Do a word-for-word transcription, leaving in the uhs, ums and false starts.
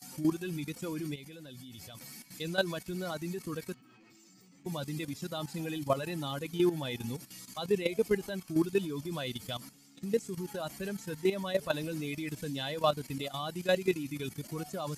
കൂടുതൽ മികച്ച ഒരു മേഖല നൽകിയിരിക്കാം. എന്നാൽ മറ്റൊന്ന് അതിന്റെ തുടക്കവും അതിന്റെ വിശദാംശങ്ങളിൽ വളരെ നാടകീയവുമായിരുന്നു. അത് രേഖപ്പെടുത്താൻ കൂടുതൽ യോഗ്യമായിരിക്കാം. എന്റെ സുഹൃത്ത് അത്തരം ശ്രദ്ധേയമായ ഫലങ്ങൾ നേടിയെടുത്ത ന്യായവാദത്തിന്റെ ആധികാരിക രീതികൾക്ക് കുറച്ച് അവസരം